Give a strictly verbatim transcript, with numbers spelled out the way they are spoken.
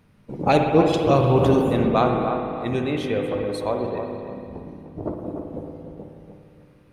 I booked a hotel in Bali, Indonesia for this holiday.